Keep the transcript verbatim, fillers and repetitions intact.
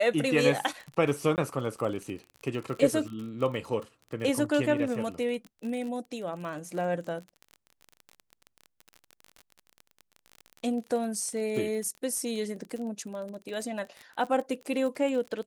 y tienes personas con las cuales ir, que yo creo que eso, eso es lo mejor, tener eso con creo que a mí me motiva, me motiva más, la verdad. Entonces, sí. pues sí, yo siento que es mucho más motivacional. Aparte, creo que hay otro